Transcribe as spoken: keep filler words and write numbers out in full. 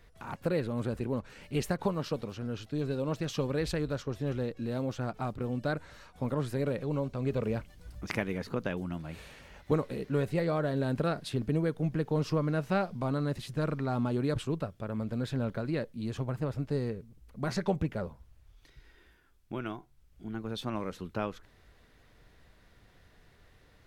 a tres, vamos a decir. Bueno, está con nosotros en los estudios de Donostia. Sobre esa y otras cuestiones le, le vamos a, a preguntar. Juan Carlos Izaguirre, egunon, taonguito ría. Eskerrik asko, egunon bai. Bueno, eh, lo decía yo ahora en la entrada, si el P N V cumple con su amenaza, van a necesitar la mayoría absoluta para mantenerse en la alcaldía, y eso parece bastante... va a ser complicado. Bueno, una cosa son los resultados